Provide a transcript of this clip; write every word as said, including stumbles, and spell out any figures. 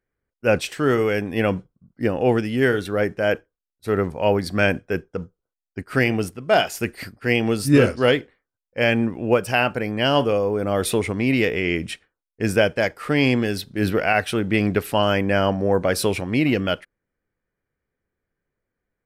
That's true. And, you know, you know, over the years, right, that sort of always meant that the the cream was the best. The cream was yes. the, right. And what's happening now, though, in our social media age, is that that cream is is actually being defined now more by social media metrics.